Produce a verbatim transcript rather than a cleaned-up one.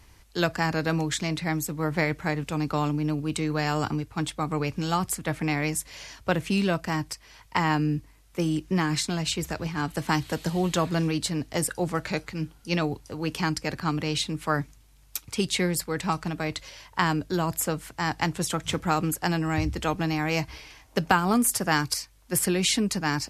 look at it emotionally in terms of we're very proud of Donegal and we know we do well and we punch above our weight in lots of different areas. But if you look at um, the national issues that we have, the fact that the whole Dublin region is overcooking, you know, we can't get accommodation for teachers. We're talking about um, lots of uh, infrastructure problems in and around the Dublin area. The balance to that, the solution to that